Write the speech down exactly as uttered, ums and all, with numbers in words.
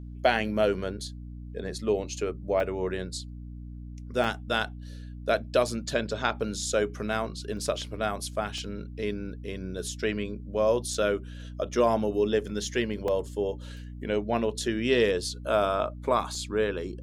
bang moment in its launch to a wider audience. That that that doesn't tend to happen so pronounced in such a pronounced fashion in in the streaming world. So a drama will live in the streaming world for, you know, one or two years uh, plus, really.